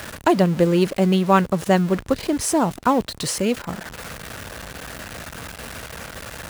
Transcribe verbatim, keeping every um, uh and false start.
I don't believe any one of them would put himself out to save her."